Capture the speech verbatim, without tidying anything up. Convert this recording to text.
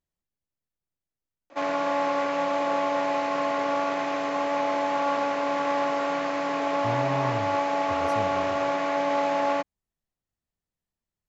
哦，了解了。